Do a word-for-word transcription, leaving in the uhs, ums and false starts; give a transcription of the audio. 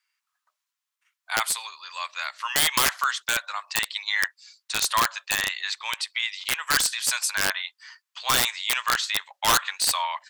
Absolutely love that. For me, my first bet that I'm taking here to start the day is going to be the University of Cincinnati playing the University of Arkansas